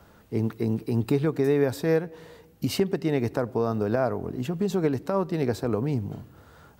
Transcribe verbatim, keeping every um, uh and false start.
en, en, en qué es lo que debe hacer y siempre tiene que estar podando el árbol. Y yo pienso que el Estado tiene que hacer lo mismo.